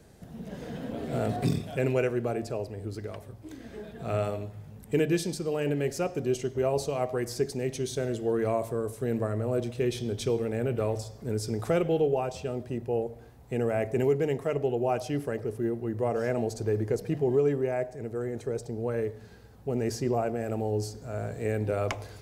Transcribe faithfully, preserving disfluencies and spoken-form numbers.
uh, and what everybody tells me who's a golfer. Um, in addition to the land that makes up the district, we also operate six nature centers where we offer free environmental education to children and adults. And it's incredible to watch young people interact. And it would have been incredible to watch you, frankly, if we, we brought our animals today, because people really react in a very interesting way when they see live animals. Uh, and uh,